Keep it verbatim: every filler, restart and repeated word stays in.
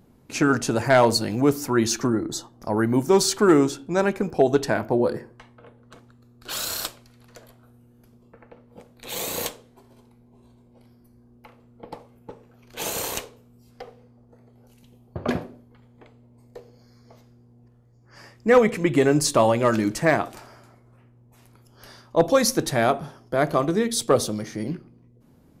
secured to the housing with three screws. I'll remove those screws and then I can pull the tap away. Now we can begin installing our new tap. I'll place the tap back onto the espresso machine.